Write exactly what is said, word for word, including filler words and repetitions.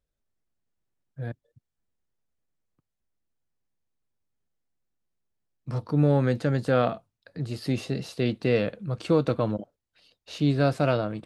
え、僕もめちゃめちゃ自炊し、していて、まあ、今日とかもシーザーサラダみ